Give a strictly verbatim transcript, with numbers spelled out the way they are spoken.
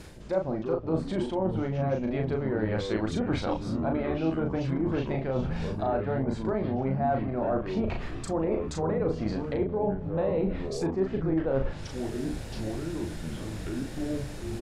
Definitely. Those two storms we had in the D F W area yesterday were supercells. I mean, and those are the things we usually think of uh, during the spring when we have, you know, our peak tornado tornado season. April, May, statistically the